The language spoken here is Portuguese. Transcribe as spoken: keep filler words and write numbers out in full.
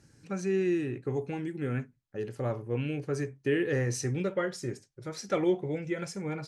fazer, que eu vou com um amigo meu, né? Aí ele falava, vamos fazer ter, é, segunda, quarta e sexta. Eu falava, você tá louco? Eu vou um dia na semana.